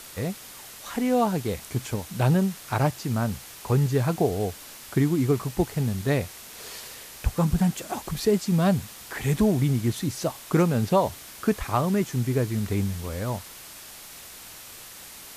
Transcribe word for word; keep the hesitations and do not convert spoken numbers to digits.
화려하게 그쵸. 나는 알았지만 건재하고 그리고 이걸 극복했는데 독감보단 조금 세지만 그래도 우린 이길 수 있어. 그러면서 그 다음에 준비가 지금 돼 있는 거예요.